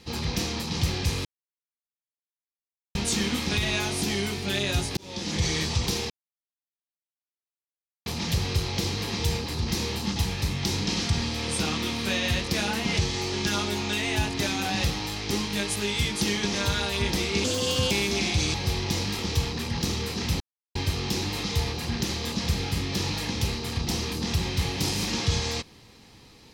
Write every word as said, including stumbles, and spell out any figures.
Sleep tonight.